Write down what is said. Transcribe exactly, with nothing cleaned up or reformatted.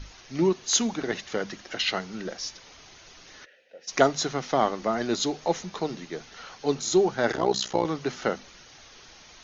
nur zu gerechtfertigt erscheinen lässt. Das ganze Verfahren war eine so offenkundige und so herausfordernde Ver